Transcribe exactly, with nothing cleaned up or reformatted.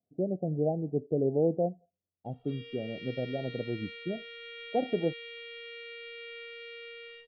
Attenzione San Giovanni col televoto, attenzione, ne parliamo tra pochissimo. Quarto posto